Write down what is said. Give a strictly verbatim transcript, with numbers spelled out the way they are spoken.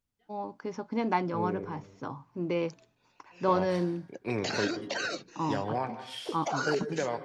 어 그래서 그냥 난 영화를 음. 봤어. 근데 어 너는 음 거의 어 영화 어때? 어어. 아니 근데 막